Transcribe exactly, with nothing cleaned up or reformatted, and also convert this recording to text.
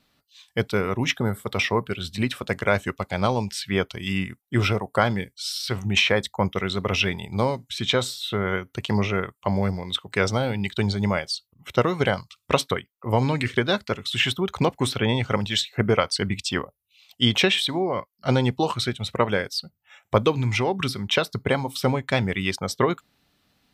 Это ручками в фотошопе разделить фотографию по каналам цвета и, и уже руками совмещать контуры изображений. Но сейчас э, таким уже, по-моему, насколько я знаю, никто не занимается. Второй вариант простой. Во многих редакторах существует кнопка устранения хроматических аберраций объектива. И чаще всего она неплохо с этим справляется. Подобным же образом часто прямо в самой камере есть настройка,